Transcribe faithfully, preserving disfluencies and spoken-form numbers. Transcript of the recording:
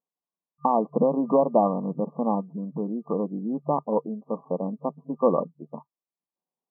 Altre riguardavano i personaggi in pericolo di vita o in sofferenza psicologica.